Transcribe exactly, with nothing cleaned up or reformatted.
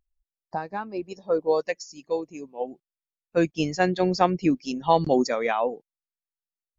大家未必去過的士高跳舞，去健身中心跳健康舞就有